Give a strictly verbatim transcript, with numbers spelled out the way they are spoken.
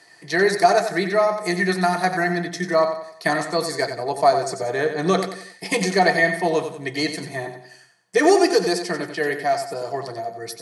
Jerry's got a three drop. Andrew does not have very many two drop counter spells. He's got a Nullify. That's about it. And look, Andrew's got a handful of negates in hand. They will be good this turn if Jerry casts the Hordeling Outburst.